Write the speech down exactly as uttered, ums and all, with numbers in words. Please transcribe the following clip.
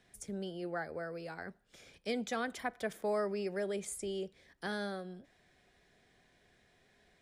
to meet you right where we are. In John chapter four, we really see um,